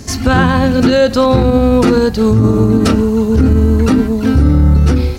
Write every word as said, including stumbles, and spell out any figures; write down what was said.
J'espère de ton retour.